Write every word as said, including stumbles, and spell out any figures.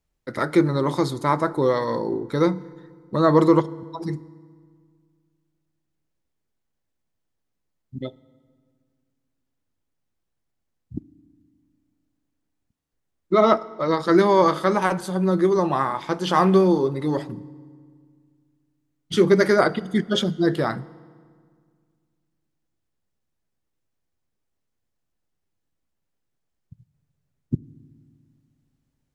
اتأكد من الرخص بتاعتك و- وكده. وانا برضو الرخص بتاعتي. لا لا لا، خليه خلي حد صاحبنا يجيبه، لو ما حدش عنده نجيبه احنا. شوف كده كده اكيد في شاشة هناك يعني.